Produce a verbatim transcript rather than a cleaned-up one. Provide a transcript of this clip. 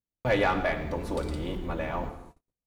พยายามแบ่งตรงส่วนนี้มาแล้ว